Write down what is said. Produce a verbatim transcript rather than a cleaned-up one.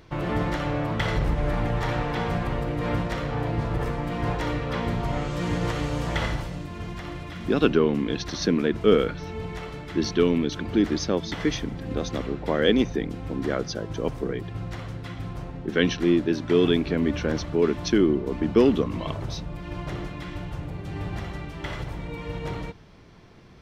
The other dome is to simulate Earth. This dome is completely self-sufficient and does not require anything from the outside to operate. Eventually, this building can be transported to or be built on Mars.